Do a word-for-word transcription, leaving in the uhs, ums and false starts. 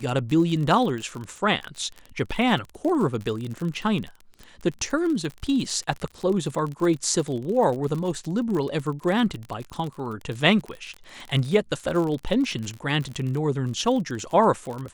got a billion dollars from France, Japan a quarter of a billion from China. The terms of peace at the close of our great Civil War were the most liberal ever granted by conqueror to vanquished, and yet the federal pensions granted to Northern soldiers are a form of